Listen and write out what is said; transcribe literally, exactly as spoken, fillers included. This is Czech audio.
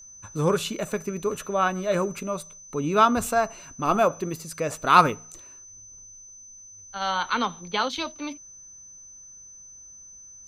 zhorší efektivitu očkování a jeho účinnost? Podíváme se, máme optimistické zprávy. Uh, ano, další optimistické